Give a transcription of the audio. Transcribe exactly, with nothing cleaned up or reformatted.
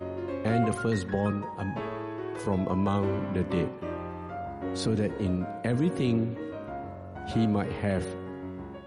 and the firstborn from among the dead, so that in everything he might have